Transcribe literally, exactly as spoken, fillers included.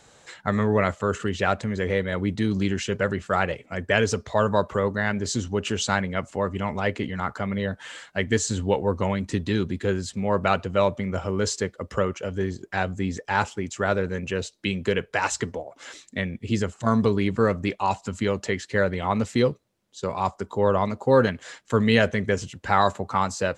I remember when I first reached out to him, he's like, hey man, we do leadership every Friday. Like that is a part of our program. This is what you're signing up for. If you don't like it, you're not coming here. Like this is what we're going to do, because it's more about developing the holistic approach of these, of these athletes rather than just being good at basketball. And he's a firm believer of the off the field takes care of the on the field. So off the court, on the court. And for me, I think that's such a powerful concept